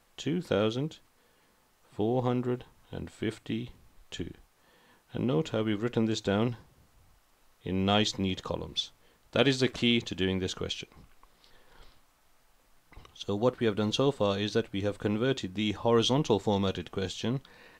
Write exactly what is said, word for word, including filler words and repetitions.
two thousand four hundred fifty-two. And note how we've written this down in nice neat columns. That is the key to doing this question. So what we have done so far is that we have converted the horizontal formatted question